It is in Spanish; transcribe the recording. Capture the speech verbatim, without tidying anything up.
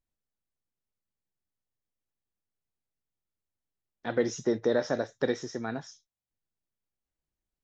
A ver si te enteras a las trece semanas.